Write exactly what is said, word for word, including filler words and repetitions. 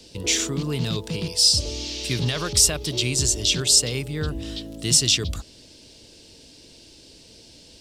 and truly know peace. If you've never accepted Jesus as your Savior, this is your